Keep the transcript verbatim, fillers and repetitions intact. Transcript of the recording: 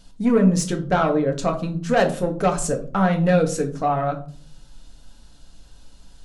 "You and Mister Bowley are talking dreadful gossip, I know," said Clara.